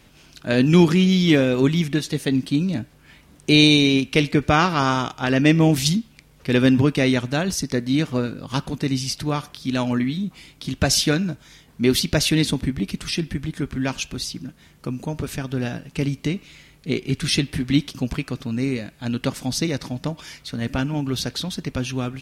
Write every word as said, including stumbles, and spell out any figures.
euh, nourri euh, au livre de Stephen King et quelque part a, a la même envie que Levenbrück à Heyerdahl, c'est-à-dire euh, raconter les histoires qu'il a en lui, qu'il passionne, mais aussi passionner son public et toucher le public le plus large possible. Comme quoi on peut faire de la qualité et, et toucher le public, y compris quand on est un auteur français il y a trente ans. Si on n'avait pas un nom anglo-saxon, c'était pas jouable.